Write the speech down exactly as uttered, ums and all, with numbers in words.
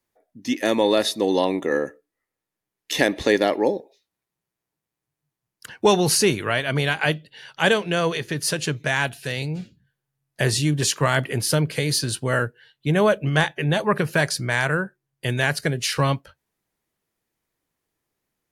the M L S no longer can play that role? Well, we'll see, right? I mean, I I don't know if it's such a bad thing as you described in some cases where, you know what, ma- network effects matter, and that's going to trump